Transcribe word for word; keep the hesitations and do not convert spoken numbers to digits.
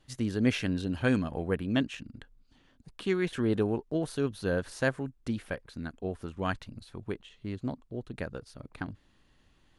these omissions in Homer already mentioned, the curious reader will also observe several defects in that author's writings for which he is not altogether so accountable.